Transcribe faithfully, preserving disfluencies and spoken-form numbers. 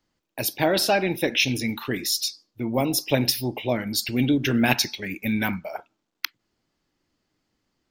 As parasite infections increased, the once plentiful clones dwindled dramatically in number.